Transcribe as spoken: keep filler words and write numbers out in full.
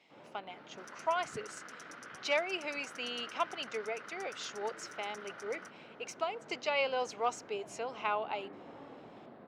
financial crisis. Jerry, who is the company director of Schwartz Family Group, explains to J L L's Ross Beardsell how a